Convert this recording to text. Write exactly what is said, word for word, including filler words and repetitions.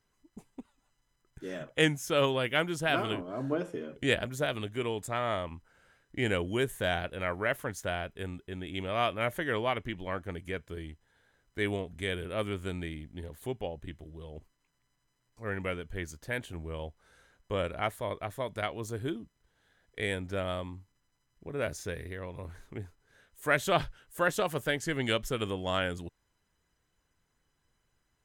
Yeah. And so, like, I'm just having no, a, I'm with you. Yeah, I'm just having a good old time, you know, with that. And I referenced that in, in the email out. And I figured a lot of people aren't going to get the, they won't get it other than the, you know, football people will, or anybody that pays attention will. But I thought, I thought that was a hoot. And um, what did I say here? Hold on. I mean, fresh off, fresh off a Thanksgiving upset of the Lions.